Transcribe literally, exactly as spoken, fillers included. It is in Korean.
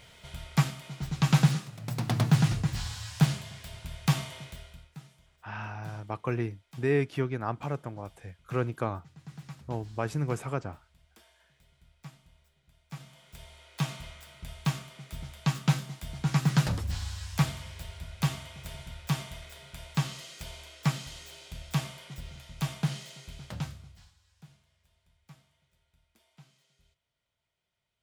아, 막걸리 내 기억엔 안 팔았던 것 같아. 그러니까 어, 맛있는 걸 사가자.